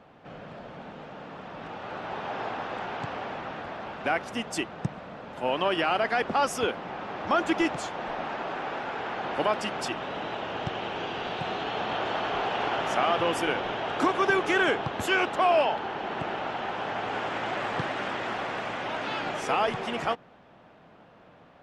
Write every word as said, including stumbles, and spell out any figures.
ラキティッチ、この柔らかいパス。マンジュキッチ、コバチッチ、さあどうする。ここで受ける。シュート。さあ一気にカウン